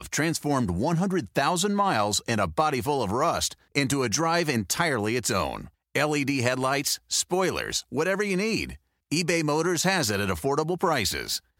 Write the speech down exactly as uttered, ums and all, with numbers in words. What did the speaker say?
transformed one hundred thousand miles and a body full of rust into a drive entirely its own. L E D headlights, spoilers, whatever you need. eBay Motors has it at affordable prices.